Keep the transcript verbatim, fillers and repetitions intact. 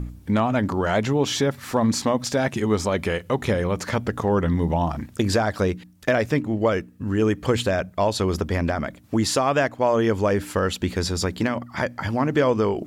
not a gradual shift from Smokestack. It was like a, okay, let's cut the cord and move on. Exactly. And I think what really pushed that also was the pandemic. We saw that quality of life first because it was like, you know, I, I want to be able to